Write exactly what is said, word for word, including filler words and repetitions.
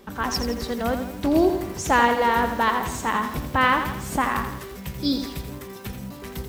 Kasunod-sunod, tu, sala, basa, pa, sa, i.